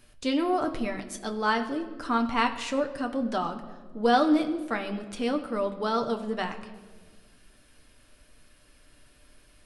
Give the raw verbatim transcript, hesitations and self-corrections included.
General appearance, a lively, compact, short-coupled dog, well knit in frame with tail curled well over the back.